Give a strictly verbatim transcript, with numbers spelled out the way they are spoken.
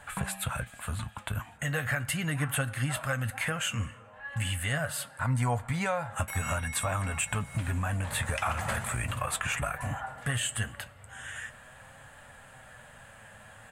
festzuhalten versuchte. In der Kantine gibt's heute Grießbrei mit Kirschen. Wie wär's? Haben die auch Bier? Hab gerade zweihundert Stunden gemeinnützige Arbeit für ihn rausgeschlagen. Bestimmt.